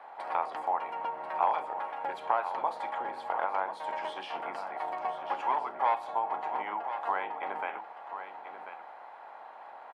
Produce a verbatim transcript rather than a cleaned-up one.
twenty forty. However, its price must decrease for airlines to transition easily, which will be possible with the new, great, innovative